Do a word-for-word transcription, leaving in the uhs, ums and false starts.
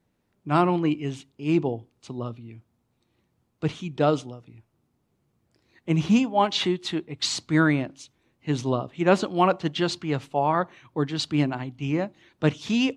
not only is able to love you, but he does love you. And he wants you to experience his love. He doesn't want it to just be afar or just be an idea, but he